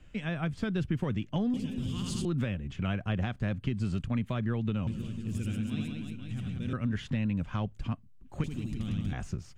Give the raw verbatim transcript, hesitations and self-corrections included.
I, I've said this before. The only possible advantage, and I'd, I'd have to have kids as a twenty-five-year-old to know, is that I might have a better understanding of how t- quickly time passes.